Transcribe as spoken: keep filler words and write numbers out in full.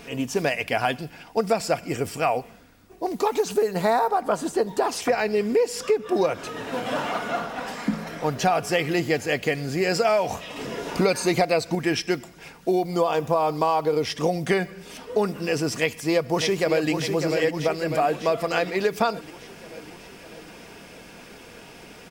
in die Zimmerecke halten. Und was sagt Ihre Frau? Um Gottes Willen, Herbert, was ist denn das für eine Missgeburt? Und tatsächlich, jetzt erkennen Sie es auch. Plötzlich hat das gute Stück oben nur ein paar magere Strunke. Unten ist es recht sehr buschig, recht aber sehr links buschig, muss es irgendwann im Wald mal von einem Elefant